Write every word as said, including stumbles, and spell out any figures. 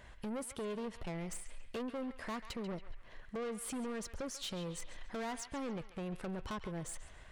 In this gaiety of Paris, England cracked her whip. Lord Seymour's postchaise, harassed by a nickname from the populace,